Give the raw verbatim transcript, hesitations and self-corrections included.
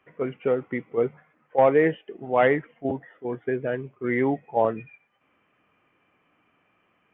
cultured people, foraged wild food sources and grew corn.